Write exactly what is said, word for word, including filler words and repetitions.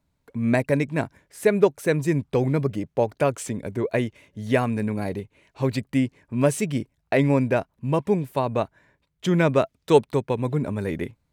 ꯃꯦꯀꯥꯅꯤꯛꯅ ꯁꯦꯝꯗꯣꯛ-ꯁꯦꯝꯖꯤꯟ ꯇꯧꯅꯕꯒꯤ ꯄꯥꯎꯇꯥꯛꯁꯤꯡ ꯑꯗꯨ ꯑꯩ ꯌꯥꯝꯅ ꯅꯨꯡꯉꯥꯏꯔꯦ꯫ ꯍꯧꯖꯤꯛꯇꯤ ꯃꯁꯤꯒꯤ ꯑꯩꯉꯣꯟꯗ ꯃꯄꯨꯡ ꯐꯥꯕ ꯆꯨꯅꯕ ꯇꯣꯞ-ꯇꯣꯞꯄ ꯃꯒꯨꯟ ꯑꯃ ꯂꯩꯔꯦ꯫